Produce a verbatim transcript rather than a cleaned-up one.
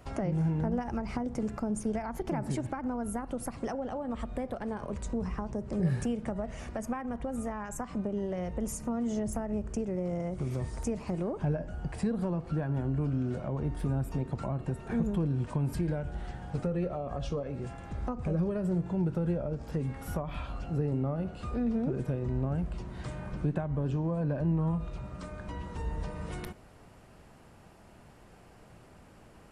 طيب هلا مرحله الكونسيلر على فكره بشوف بعد ما وزعته صح بالاول اول ما حطيته انا قلت هو حاطط انه كثير كبر، بس بعد ما توزع صح بالسفنج صار كثير كثير حلو. هلا كثير غلط اللي عم يعملوه اوقات في ناس ميك اب ارتست بحطوا الكونسيلر بطريقه عشوائيه. أوكي. هلا هو لازم يكون بطريقه هيك صح زي النايك، طريقه هي النايك ويتعبى جوا، لانه